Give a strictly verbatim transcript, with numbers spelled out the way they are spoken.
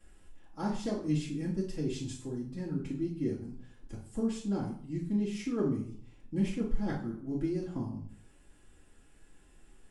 I shall issue invitations for a dinner to be given the first night you can assure me Mister Packard will be at home.